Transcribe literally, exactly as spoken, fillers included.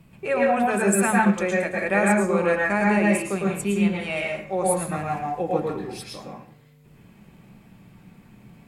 Evo možda za sam početak razgovora kada i s kojim ciljem je osnovano ovo društvo.